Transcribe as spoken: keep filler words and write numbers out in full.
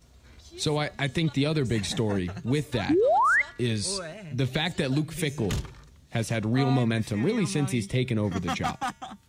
So I, I think the other big story with that is the fact that Luke Fickell has had real momentum really since he's taken over the job.